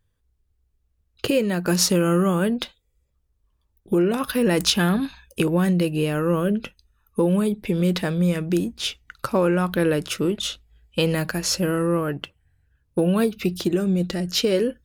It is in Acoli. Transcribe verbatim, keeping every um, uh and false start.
Ki i Nakasero road wulokke lacam i Wandegeya road ungwec pi mita mia abic ka wulokke lacuc i Nakasero road ungwec pi kilomita acel